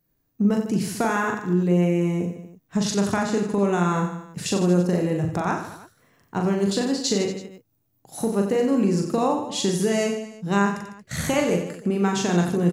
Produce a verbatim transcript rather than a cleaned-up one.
מטיפה להשלכה של כל האפשרויות האלה לפח, אבל אני חושבת שחובתנו לזכור שזה רק חלק ממה שאנחנו